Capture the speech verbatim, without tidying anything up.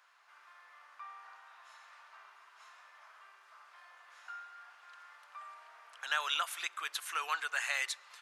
And now enough liquid to flow under the head